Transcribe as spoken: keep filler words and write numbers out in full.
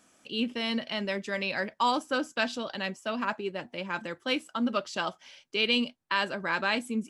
Ethan and their journey are all so special, and I'm so happy that they have their place on the bookshelf. Dating as a rabbi seems